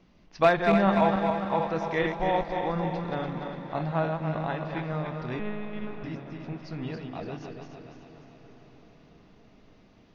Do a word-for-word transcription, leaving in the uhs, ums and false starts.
Zwei Finger auf, auf das Skateboard und ähm, anhalten, ein Finger drehen, die, die funktioniert alles.